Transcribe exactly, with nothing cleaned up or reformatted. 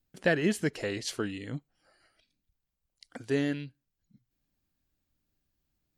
if that is the case for you, then